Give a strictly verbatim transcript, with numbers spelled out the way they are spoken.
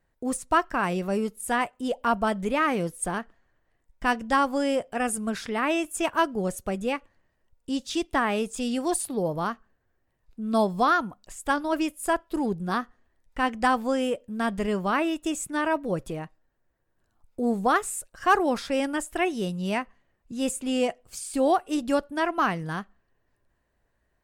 успокаиваются и ободряются, когда вы размышляете о Господе и читаете Его Слово, но вам становится трудно, когда вы надрываетесь на работе. У вас хорошее настроение, если все идет нормально.